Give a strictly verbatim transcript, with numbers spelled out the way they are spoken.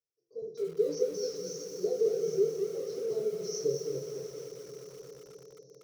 Comptez deux édifices labellisés Patrimoine du siècle.